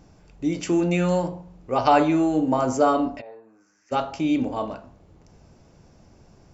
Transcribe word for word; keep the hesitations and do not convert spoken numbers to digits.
Lee Choo Neo, Rahayu Mahzam and Zaqy Mohamad